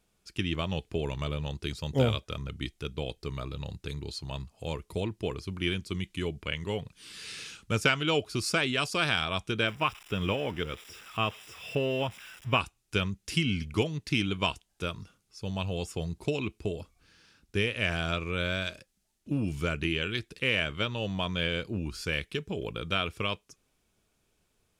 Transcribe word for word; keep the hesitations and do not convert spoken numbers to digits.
skriva något på dem eller någonting sånt där, ja. Att den bytte datum eller någonting då, så man har koll på det, så blir det inte så mycket jobb på en gång. Men sen vill jag också säga så här, att det där vattenlagret, att ha vatten, tillgång till vatten som man har sån koll på, det är eh, ovärderligt även om man är osäker på det, därför att